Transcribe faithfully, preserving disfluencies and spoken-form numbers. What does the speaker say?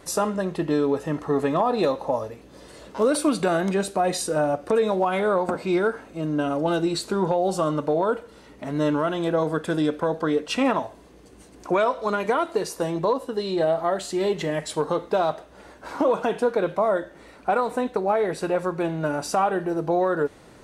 something to do with improving audio quality. Well, this was done just by uh, putting a wire over here in uh, one of these through holes on the board and then running it over to the appropriate channel. Well, when I got this thing, both of the uh, R C A jacks were hooked up. When I took it apart, I don't think the wires had ever been uh, soldered to the board, or